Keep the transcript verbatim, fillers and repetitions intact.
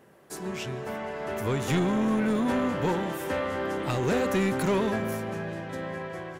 Служив твою любов, але ти кров